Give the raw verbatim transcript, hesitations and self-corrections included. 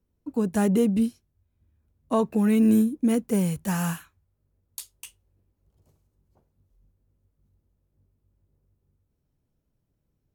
kò ta débí ọkùnrin ní mẹ́tẹ̀ẹ̀ta.